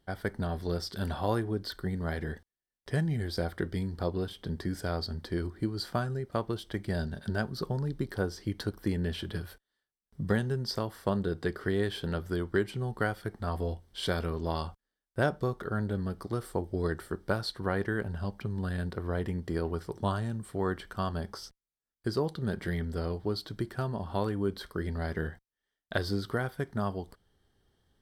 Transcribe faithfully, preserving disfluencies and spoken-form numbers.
graphic novelist, and Hollywood screenwriter. Ten years after being published in two thousand two, he was finally published again, and that was only because he took the initiative. Brandon self-funded the creation of the original graphic novel, Shadow Law. That book earned him a Glyph Award for Best Writer and helped him land a writing deal with Lion Forge Comics. His ultimate dream, though, was to become a Hollywood screenwriter. As his graphic novel